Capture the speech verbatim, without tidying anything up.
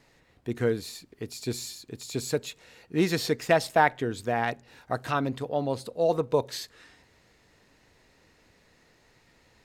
because it's just it's just such, these are success factors that are common to almost all the books